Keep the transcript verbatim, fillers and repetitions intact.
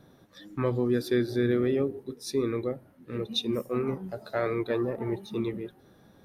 Amavubi yasezerewe yo gutsindwa umukino umwe akanganya imikino ibiri